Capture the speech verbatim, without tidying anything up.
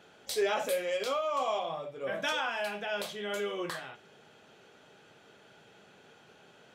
Se hace el otro. No estaba adelantado Chino Luna.